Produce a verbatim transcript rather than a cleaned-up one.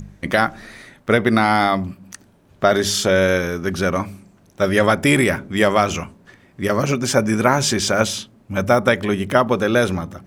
Πρέπει να πάρεις, ε, δεν ξέρω, τα διαβατήρια, διαβάζω. Διαβάζω τις αντιδράσεις σας μετά τα εκλογικά αποτελέσματα.